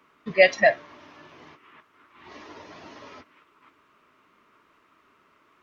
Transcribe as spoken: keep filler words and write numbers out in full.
to get help.